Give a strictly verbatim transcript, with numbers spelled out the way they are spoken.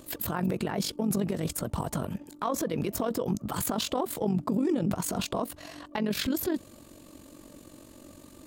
Fragen wir gleich unsere Gerichtsreporterin. Außerdem geht es heute um Wasserstoff, um grünen Wasserstoff. Eine Schlüssel